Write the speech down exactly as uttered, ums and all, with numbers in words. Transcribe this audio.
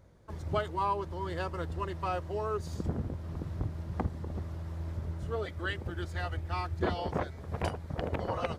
Quite well with only having a twenty-five horse. It's really great for just having cocktails and going on a